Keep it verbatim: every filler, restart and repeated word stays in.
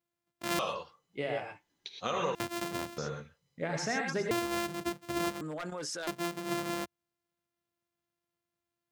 Oh. Yeah. I don't know. Then. Yeah, Sam's, they did. The one was... Uh...